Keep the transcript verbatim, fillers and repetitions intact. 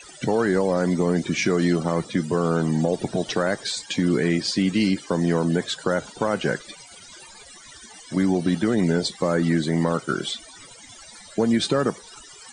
tutorial, I'm going to show you how to burn multiple tracks to a C D from your Mixcraft project. We will be doing this by using markers. When you start a